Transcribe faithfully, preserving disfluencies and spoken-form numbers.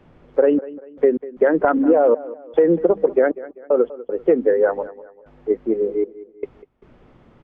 que han cambiado centros porque han cambiado los presentes, digamos. Es decir,